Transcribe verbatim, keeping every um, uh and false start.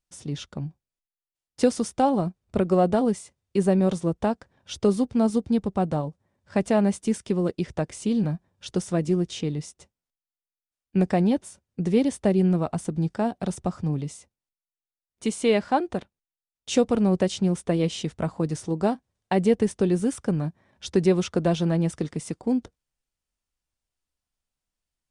Слишком. Тёс устала, проголодалась и замерзла так, что зуб на зуб не попадал, хотя она стискивала их так сильно, что сводила челюсть. Наконец, двери старинного особняка распахнулись. «Тесея Хантер?» – чопорно уточнил стоящий в проходе слуга, одетый столь изысканно, что девушка даже на несколько секунд